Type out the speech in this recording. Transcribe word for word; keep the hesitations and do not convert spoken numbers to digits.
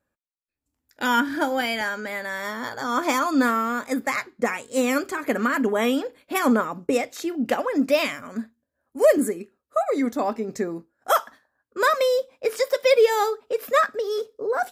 Oh, wait a minute. Oh, hell no. Is that Diane talking to my Dwayne? Hell no, bitch. You going down. Lindsay, who are you talking to? Oh, Mommy, it's just a video. It's not me. Love